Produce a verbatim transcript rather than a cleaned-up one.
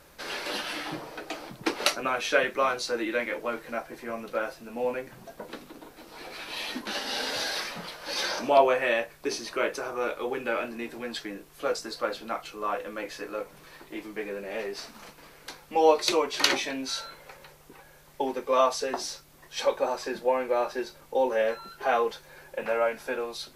A nice shade blind so that you don't get woken up if you're on the berth in the morning. And while we're here, this is great to have a, a window underneath the windscreen that floods this place with natural light and makes it look even bigger than it is. More storage solutions, all the glasses, shot glasses, wine glasses, all here, held in their own fiddles.